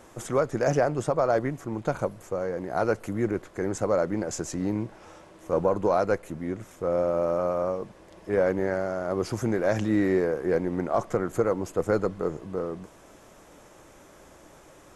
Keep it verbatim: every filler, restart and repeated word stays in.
في نفس الوقت الاهلي عنده سبع لاعبين في المنتخب، فيعني عدد كبير، بتتكلمي سبع لاعبين اساسيين، فبرضه عدد كبير. ف يعني انا بشوف ان الاهلي يعني من اكتر الفرق مستفاده ب... ب...